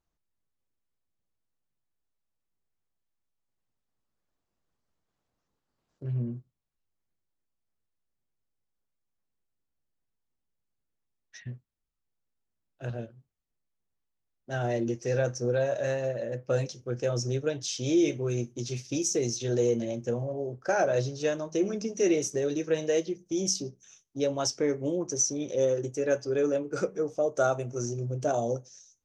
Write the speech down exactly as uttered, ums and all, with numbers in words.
Uhum. Aham. Não, é literatura é, é punk, porque é uns livros antigos e, e difíceis de ler, né? Então, cara, a gente já não tem muito interesse, daí o livro ainda é difícil, e é umas perguntas, assim, é, literatura, eu lembro que eu, eu faltava, inclusive, muita aula,